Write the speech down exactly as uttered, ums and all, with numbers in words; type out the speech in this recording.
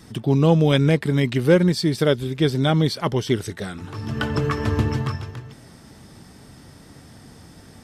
του νόμου ενέκρινε η κυβέρνηση, οι στρατιωτικές δυνάμεις αποσύρθηκαν.